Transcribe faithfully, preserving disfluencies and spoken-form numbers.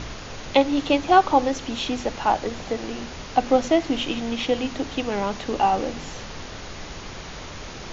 And he can tell common species apart instantly, a process which initially took him around two hours.